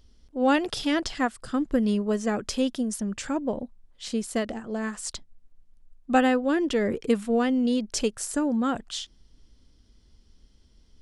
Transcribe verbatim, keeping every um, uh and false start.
One can't have company without taking some trouble, she said at last. But I wonder if one need take so much.